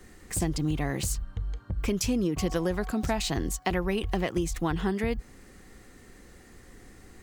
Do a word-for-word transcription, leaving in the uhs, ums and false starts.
centimeters. Continue to deliver compressions at a rate of at least one hundred